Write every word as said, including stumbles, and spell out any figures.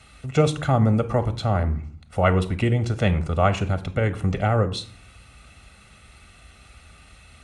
You've just come in the proper time, for I was beginning to think that I should have to beg from the Arabs.